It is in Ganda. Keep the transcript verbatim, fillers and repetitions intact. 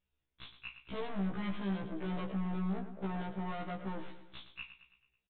Teri muntu asaana kugenda ku mulimu kw'onakuwa abakozi.